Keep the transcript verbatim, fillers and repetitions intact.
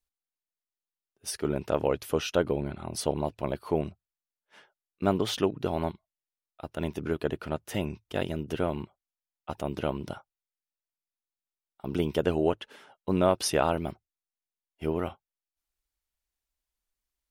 Det skulle inte ha varit första gången han somnat på en lektion. Men då slog det honom att han inte brukade kunna tänka i en dröm att han drömde. Han blinkade hårt och nöps i armen. Jo då.